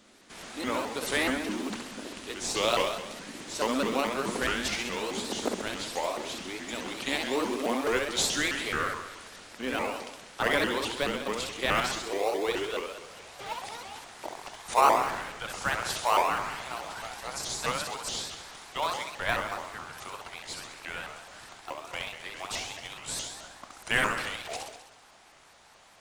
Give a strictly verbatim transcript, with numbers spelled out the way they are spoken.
You know, the same dude. It's, uh, some of the one of her friends, she knows, it's her friend's father's. We, you know, we can't go to the one right up the street here. You know, I gotta go spend a bunch of gas to go all the way to the farm, the friend's farm. You know, that's, that's what's the only thing bad about here in the Philippines when you do that. The main thing, what you use, their people.